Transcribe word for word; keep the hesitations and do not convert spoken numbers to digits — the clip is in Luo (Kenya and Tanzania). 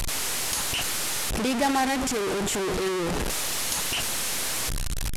Liga mar Achung' ochung' e yo